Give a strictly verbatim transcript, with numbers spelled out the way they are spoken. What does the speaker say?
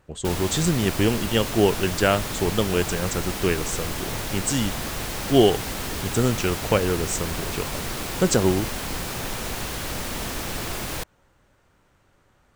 我说说，其实你也不用一定要过人家所认为怎样才是对的生活，你自己过你真正觉得快乐的生活就好。那假如